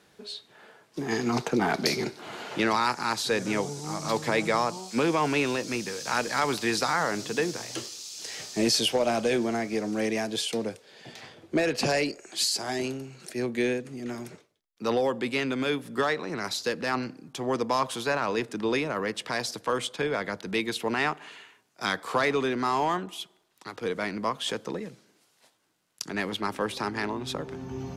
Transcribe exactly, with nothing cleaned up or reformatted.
Nah, not tonight, Biggin. You know, I, I said, you know, okay, God, move on me and let me do it. I, I was desiring to do that. And this is what I do when I get them ready. I just sort of meditate, sing, feel good, you know. The Lord began to move greatly, and I stepped down to where the box was at. I lifted the lid. I reached past the first two. I got the biggest one out. I cradled it in my arms. I put it back in the box, shut the lid. And that was my first time handling a serpent.